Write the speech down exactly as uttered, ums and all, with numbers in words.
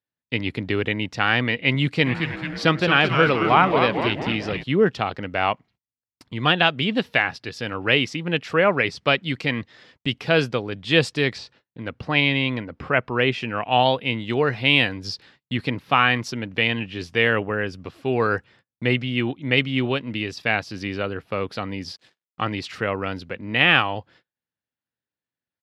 and you can do it anytime. And, and you can, something, something I've heard a lot with F K Ts, like you were talking about, you might not be the fastest in a race, even a trail race, but you can, because the logistics and the planning and the preparation are all in your hands, you can find some advantages there. Whereas before, maybe you maybe you wouldn't be as fast as these other folks on these on these trail runs. But now,